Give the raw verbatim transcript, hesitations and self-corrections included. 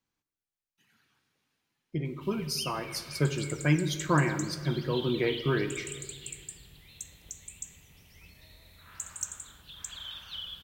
It includes sites such as the famous trams and the Golden Gate Bridge.